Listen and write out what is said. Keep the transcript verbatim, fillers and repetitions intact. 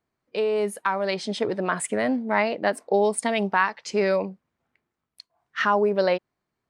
is our relationship with the masculine, right? That's all stemming back to how we relate